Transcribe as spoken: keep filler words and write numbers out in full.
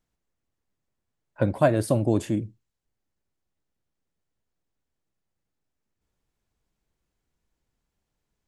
很快的送过去。